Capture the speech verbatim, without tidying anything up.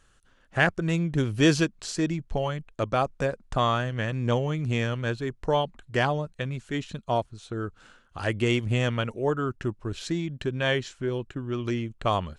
Happening to visit City Point about that time, and knowing him as a prompt, gallant, and efficient officer, I gave him an order to proceed to Nashville to relieve Thomas.